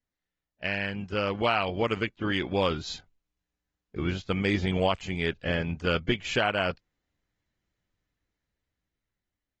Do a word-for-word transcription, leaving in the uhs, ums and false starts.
And, uh, wow, what a victory it was. It was just amazing watching it. And uh, big shout-out